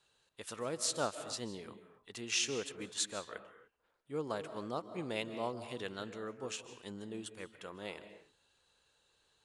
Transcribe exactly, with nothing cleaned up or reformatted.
If the right stuff is in you, it is sure to be discovered. Your light will not remain long hidden under a bushel in the newspaper domain.